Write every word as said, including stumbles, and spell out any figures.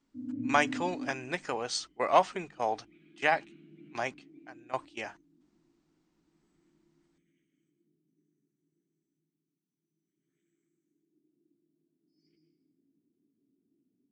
Michael and Nicholas were often called Jack, Mike, and Nokia.